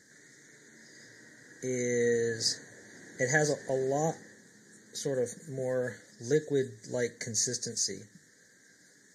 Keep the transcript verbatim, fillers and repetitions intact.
is it has a, a lot sort of more liquid-like consistency.